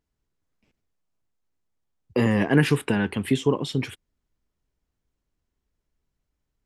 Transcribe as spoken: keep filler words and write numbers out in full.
آه، انا شفت، انا كان في صورة اصلا شفتها